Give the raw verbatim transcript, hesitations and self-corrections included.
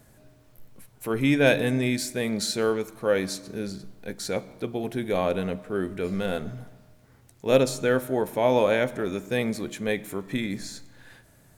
For he that in these things serveth Christ is acceptable to God and approved of men. Let us therefore follow after the things which make for peace,